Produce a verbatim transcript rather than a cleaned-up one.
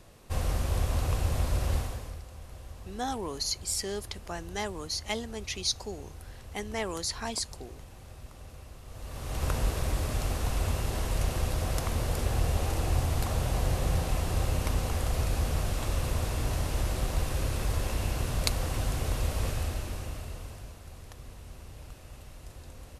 Melrose is served by Melrose Elementary School and Melrose High School.